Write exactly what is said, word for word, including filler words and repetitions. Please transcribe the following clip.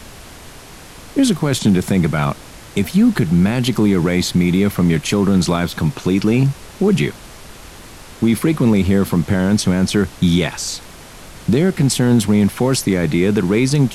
Here's a question to think about. If you could magically erase media from your children's lives completely, would you? We frequently hear from parents who answer yes. Their concerns reinforce the idea that raising